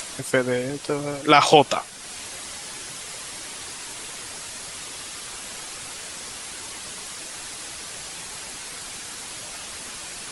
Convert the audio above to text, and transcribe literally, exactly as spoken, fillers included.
F de la J.